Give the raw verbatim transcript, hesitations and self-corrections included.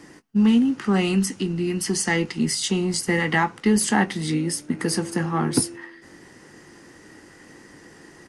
Many Plains Indian societies changed their adaptive strategies because of the horse.